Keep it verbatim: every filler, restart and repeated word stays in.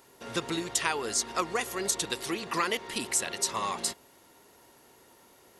The Blue Towers, a reference to the three granite peaks at its heart.